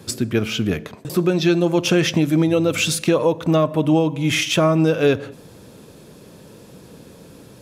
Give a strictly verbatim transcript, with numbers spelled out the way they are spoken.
dwudziesty pierwszy wiek. Tu będzie nowocześnie wymienione wszystkie okna, podłogi, ściany.